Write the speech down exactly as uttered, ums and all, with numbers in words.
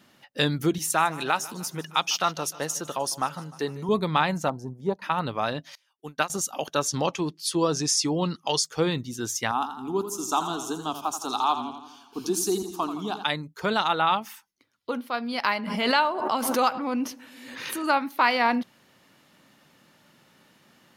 ähm, würde ich sagen, lasst uns mit Abstand das Beste draus machen, denn nur gemeinsam sind wir Karneval. Und das ist auch das Motto zur Session aus Köln dieses Jahr. Nur zusammen sind wir Fastelavend. Und deswegen von mir ein Köller Alav. Und von mir ein Hellau aus Dortmund. Zusammen feiern.